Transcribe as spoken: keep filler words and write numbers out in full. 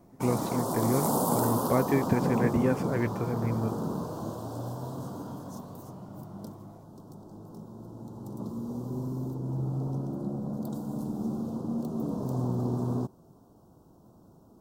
claustro interior con un patio y tres galerías abiertas al mismo.